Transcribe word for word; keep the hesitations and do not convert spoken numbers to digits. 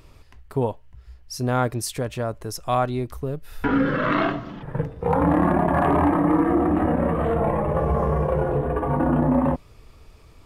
Cool. So now I can stretch out this audio clip.